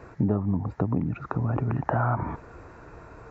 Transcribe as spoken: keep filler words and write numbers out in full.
Давно мы с тобой не разговаривали, да.